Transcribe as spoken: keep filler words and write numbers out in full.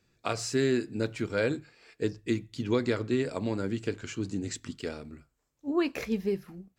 assez naturel et, et qui doit garder, à mon avis, quelque chose d'inexplicable. Où écrivez-vous ?